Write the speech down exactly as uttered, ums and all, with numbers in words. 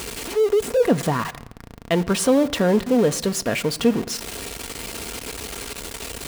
What do you think of that? And Priscilla turned to the list of special students.